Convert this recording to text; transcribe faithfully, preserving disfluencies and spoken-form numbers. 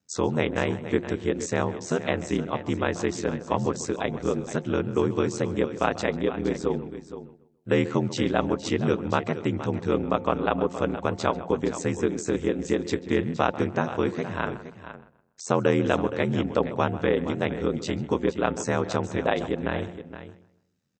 Số ngày nay, việc thực hiện S E O Search Engine Optimization có một sự ảnh hưởng rất lớn đối với doanh nghiệp và trải nghiệm người dùng. Đây không chỉ là một chiến lược marketing thông thường mà còn là một phần quan trọng của việc xây dựng sự hiện diện trực tuyến và tương tác với khách hàng. Sau đây là một cái nhìn tổng quan về những ảnh hưởng chính của việc làm S E O trong thời đại hiện nay.